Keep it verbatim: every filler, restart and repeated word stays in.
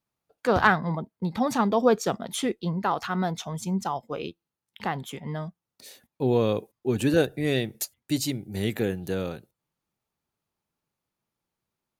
个案，我们你通常都会怎么去引导他们重新找回感觉呢？我我觉得，因为毕竟每一个人的